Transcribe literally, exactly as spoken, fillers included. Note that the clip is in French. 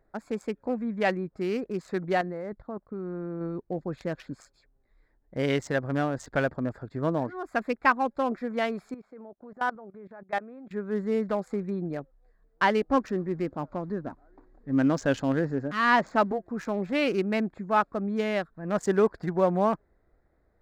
Ah, c'est cette convivialité et ce bien-être que on recherche ici. Et c'est la première, c'est pas la première fois que tu vendanges. Non, ça fait quarante ans que je viens ici, c'est mon cousin, donc déjà gamine, je venais dans ses vignes. À l'époque, je ne buvais pas encore de vin. Et maintenant, ça a changé, c'est ça? Ah, ça a beaucoup changé, et même, tu vois, comme hier. Maintenant, c'est l'eau que tu bois moins.